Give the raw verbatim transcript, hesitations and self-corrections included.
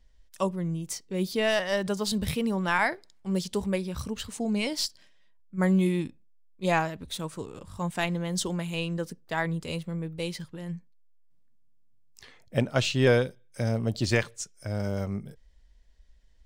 ook weer niet. Weet je, uh, dat was in het begin heel naar. Omdat je toch een beetje een groepsgevoel mist. Maar nu ja, heb ik zoveel gewoon fijne mensen om me heen... dat ik daar niet eens meer mee bezig ben. En als je, uh, want je zegt... Um,